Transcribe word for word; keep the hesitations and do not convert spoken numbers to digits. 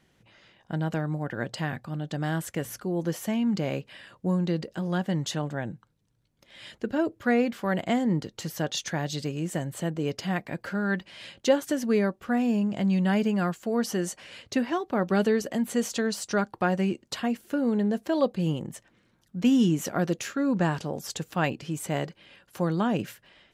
Another mortar attack on a Damascus school the same day wounded eleven children. The Pope prayed for an end to such tragedies and said the attack occurred just as we are praying and uniting our forces to help our brothers and sisters struck by the typhoon in the Philippines. These are the true battles to fight, he said, for life,